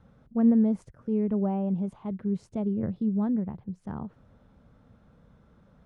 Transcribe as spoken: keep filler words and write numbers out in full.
When the mist cleared away and his head grew steadier, he wondered at himself.